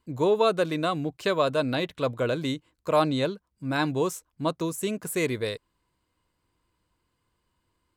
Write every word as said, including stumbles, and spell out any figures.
ಗೋವಾದಲ್ಲಿನ ಮುಖ್ಯವಾದ night ಕ್ಲಬ್ಗಳಲ್ಲಿ Chronicle, Mambo's ಮತ್ತು sync ಸೇರಿವೆ.